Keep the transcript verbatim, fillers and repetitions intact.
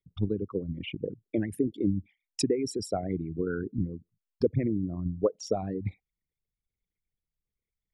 political initiative. And I think in today's society where, you know, depending on what side